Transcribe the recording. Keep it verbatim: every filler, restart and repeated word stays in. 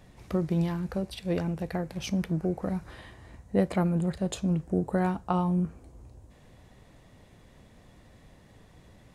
për binjakët që janë dhe karta shumë të bukura, letra me të vërtet shumë të bukura. Um,